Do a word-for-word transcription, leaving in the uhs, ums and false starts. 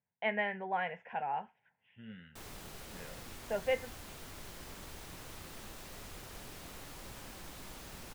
and then the line is cut off. Hmm. Yeah. So if it's